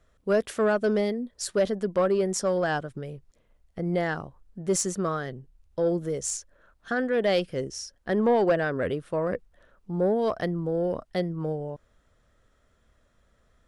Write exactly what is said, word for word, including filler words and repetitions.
Worked for other men, sweated the body and soul out of me. And now, this is mine, all this, hundred acres, and more when I'm ready for it, more and more and more.